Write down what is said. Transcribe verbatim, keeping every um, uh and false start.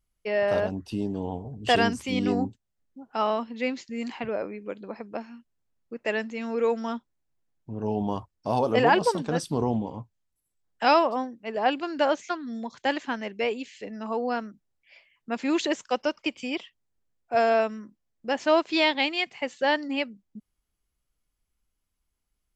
آه، تارانتينو، جيمس تارانتينو. دين. اه جيمس دين حلو قوي برضو بحبها. وتارانتينو وروما. روما، اه هو الالبوم اصلا الالبوم كان ده اسمه روما اه. اه اه الالبوم ده اصلا مختلف عن الباقي في ان هو ما فيهوش اسقاطات كتير. أم، بس هو فيه اغاني تحسها ان هي